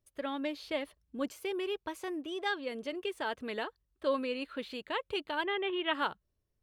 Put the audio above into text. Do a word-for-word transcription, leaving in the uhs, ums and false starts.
Restaurant में chef मुझसे मेरे पसंदीदा व्यंजन के साथ मिला तो मेरी खुशी का ठिकाना नहीं रहा।